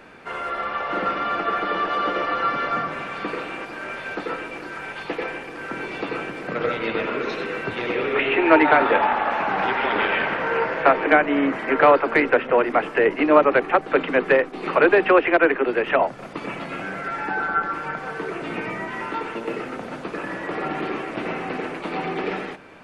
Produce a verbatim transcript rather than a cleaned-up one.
出身のにかんです。さすがに床を得意としておりまして、入りの技でピタッと決めて、これで調子が出てくるでしょう。